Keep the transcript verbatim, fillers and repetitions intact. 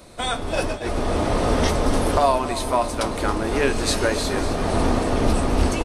Oh, and he's farted on camera. You're a disgrace, you.